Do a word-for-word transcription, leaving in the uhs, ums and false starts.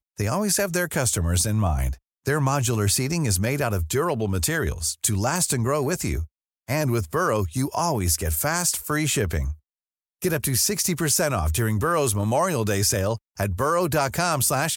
they always have their customers in mind. Their modular seating is made out of durable materials to last and grow with you. And with Burrow, you always get fast, free shipping. Get up to sixty percent off during Burrow's Memorial Day sale at burrow.com slash